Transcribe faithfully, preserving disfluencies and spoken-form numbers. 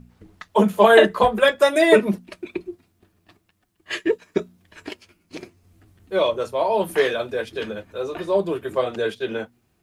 Und voll komplett daneben. Ja, das war auch ein Fail an der Stelle. Also du bist auch durchgefallen an der Stelle.